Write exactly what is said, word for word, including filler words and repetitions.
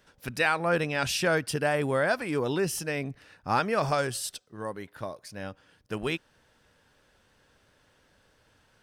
for downloading our show today, wherever you are listening. I'm your host, Robbie Cox. Now, the week...